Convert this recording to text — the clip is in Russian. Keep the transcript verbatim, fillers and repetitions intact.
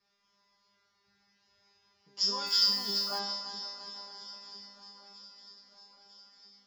Джой шлюшка.